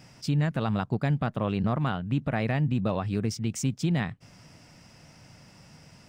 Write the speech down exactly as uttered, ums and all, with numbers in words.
Cina telah melakukan patroli normal di perairan di bawah yurisdiksi Cina.